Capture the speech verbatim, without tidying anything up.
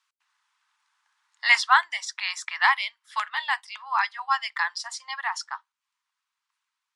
Les bandes que es quedaren formen la tribu Iowa de Kansas i Nebraska.